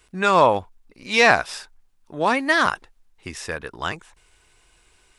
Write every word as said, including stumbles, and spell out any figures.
No, yes. Why not? He said at length.